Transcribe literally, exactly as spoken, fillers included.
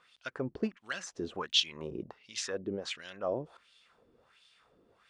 "A complete rest is what you need," he said to Miss Randolph.